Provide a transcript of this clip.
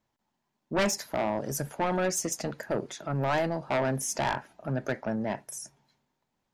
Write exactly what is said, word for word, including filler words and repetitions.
Westphal is a former assistant coach on Lionel Holland's staff on the Brooklyn Nets.